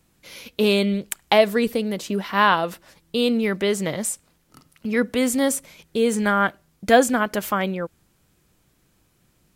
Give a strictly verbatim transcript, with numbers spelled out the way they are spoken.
in everything that you have in your business. Your business is not, does not define your